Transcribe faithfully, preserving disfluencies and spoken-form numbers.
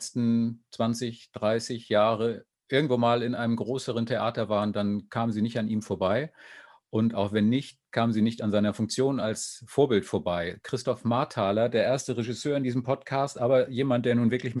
letzten zwanzig, dreißig Jahre irgendwo mal in einem größeren Theater waren, dann kamen sie nicht an ihm vorbei. Und auch wenn nicht, kamen sie nicht an seiner Funktion als Vorbild vorbei. Christoph Marthaler, der erste Regisseur in diesem Podcast, aber jemand, der nun wirklich